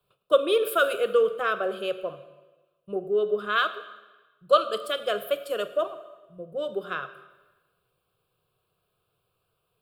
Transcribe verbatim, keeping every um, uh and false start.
ko min fawi e dow taabal he pom mo goobu haako gonɗo caggal feccere pom mo goobu haako